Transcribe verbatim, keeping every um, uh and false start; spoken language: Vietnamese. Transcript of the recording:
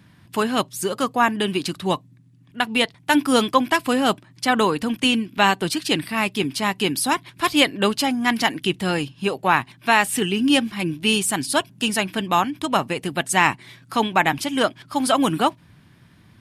phối hợp giữa cơ quan đơn vị trực thuộc. Đặc biệt, tăng cường công tác phối hợp, trao đổi thông tin và tổ chức triển khai kiểm tra kiểm soát, phát hiện đấu tranh ngăn chặn kịp thời, hiệu quả và xử lý nghiêm hành vi sản xuất, kinh doanh phân bón, thuốc bảo vệ thực vật giả, không bảo đảm chất lượng, không rõ nguồn gốc.